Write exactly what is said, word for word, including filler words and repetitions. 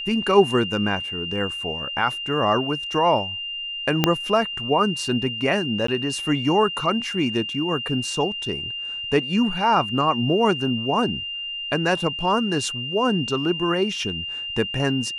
Think over the matter, therefore, after our withdrawal, and reflect once and again that it is for your country that you are consulting, that you have not more than one, and that upon this one deliberation depends